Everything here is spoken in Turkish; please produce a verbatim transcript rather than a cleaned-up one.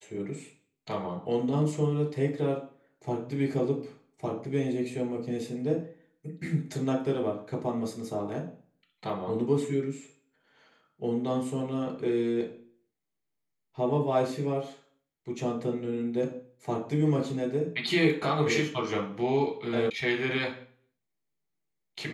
Basıyoruz. Tamam. Ondan sonra tekrar farklı bir kalıp, farklı bir enjeksiyon makinesinde tırnakları var kapanmasını sağlayan. Tamam. Onu basıyoruz. Ondan sonra e, hava valfi var bu çantanın önünde. Farklı bir makinede. Peki kanka bir şey e, soracağım. Bu e, evet. şeyleri kim